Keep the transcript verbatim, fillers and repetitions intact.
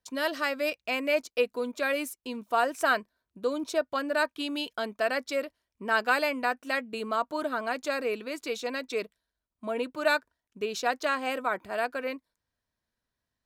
national highway NH एकुणचाळीस इम्फाल सावन दोनशे पंदरा किमी अंतराचेर नागालँडांतल्या डिमापूर हांगाच्या रेल्वे स्टेशनाचेर मणिपूराक देशाच्या हेर वाठारांकडेन